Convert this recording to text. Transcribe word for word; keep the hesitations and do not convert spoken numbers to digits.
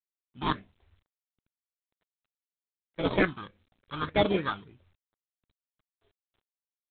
Vale. Por ejemplo, colocar de vale.